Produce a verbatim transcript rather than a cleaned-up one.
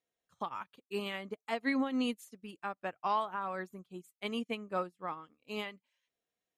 clock, and everyone needs to be up at all hours in case anything goes wrong. And